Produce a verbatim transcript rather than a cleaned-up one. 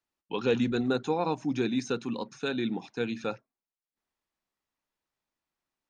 وغالبا ما تعرف جليسة الأطفال المحترفة.